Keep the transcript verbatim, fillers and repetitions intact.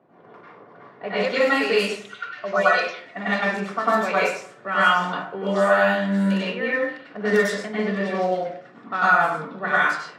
I give my face a white, and I have these cleansed whites from Lauren Napier. They're just individual um, wrapped